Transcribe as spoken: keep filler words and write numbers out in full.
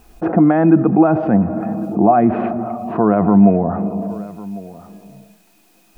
commanded the blessing, life forevermore.